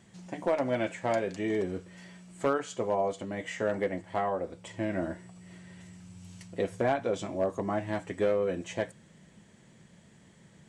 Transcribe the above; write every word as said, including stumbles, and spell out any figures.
I think what I'm going to try to do first of all is to make sure I'm getting power to the tuner. If that doesn't work, I might have to go and check